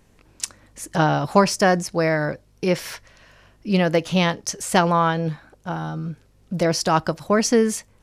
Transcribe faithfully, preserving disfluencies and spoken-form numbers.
uh, horse studs where if, you know, they can't sell on um, their stock of horses,